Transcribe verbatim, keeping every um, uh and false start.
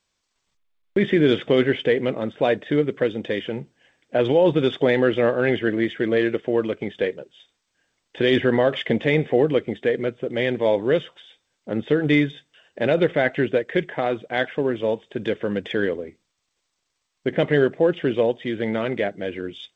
Please see the disclosure statement on slide two of the presentation, as well as the disclaimers in our earnings release related to forward-looking statements. Today's remarks contain forward-looking statements that may involve risks, uncertainties, and other factors that could cause actual results to differ materially. The company reports results using non-GAAP measures.